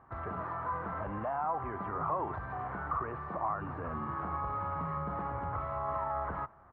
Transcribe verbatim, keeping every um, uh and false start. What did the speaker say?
And now, here's your host, Chris Arnzen.